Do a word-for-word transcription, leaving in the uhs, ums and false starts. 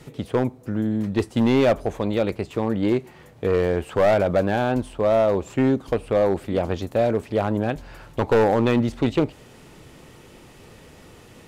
qui sont plus destinés à approfondir les questions liées euh, soit à la banane, soit au sucre, soit aux filières végétales, aux filières animales. Donc on, on a une disposition qui